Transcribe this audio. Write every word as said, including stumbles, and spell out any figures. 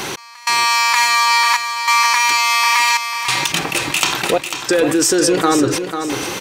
What? Said this isn't on the.